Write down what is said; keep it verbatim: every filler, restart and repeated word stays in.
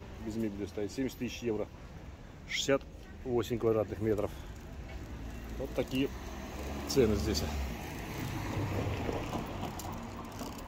без мебели стоит. семьдесят тысяч евро. шестьдесят восемь квадратных метров. Вот такие цены здесь.